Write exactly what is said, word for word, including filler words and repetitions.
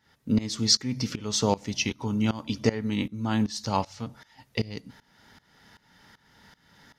Nei suoi scritti filosofici coniò i termini "mind stuff" e